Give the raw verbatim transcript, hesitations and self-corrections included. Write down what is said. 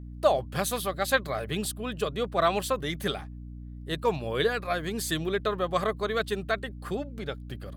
ତ ଅଭ୍ୟାସ ସକାଶେ ଡ୍ରାଇଭିଂ ସ୍କୁଲ ଯଦିଓ ପରାମର୍ଶ ଦେଇଥିଲା, ଏକ ମଇଳା ଡ୍ରାଇଭିଂ ସିମୁଲେଟର ବ୍ୟବହାର କରିବା ଚିନ୍ତାଟି ଖୁବ୍ ବିରକ୍ତିକର।